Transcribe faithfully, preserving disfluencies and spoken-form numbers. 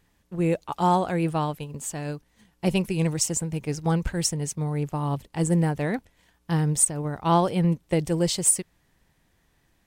We all are evolving. So I think the universe doesn't think as one person is more evolved as another. Um, so we're all in the delicious soup.